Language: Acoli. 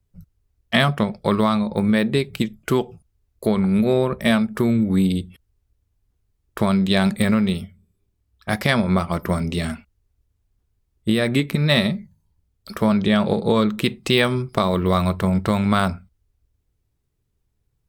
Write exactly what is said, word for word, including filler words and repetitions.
ento olwango omedde ki tuk kun ngur en tung wi twon dyang enoni. Akem omako twon dyang. I agikine, twon dyang ool ki tim pa olwango tong tong man.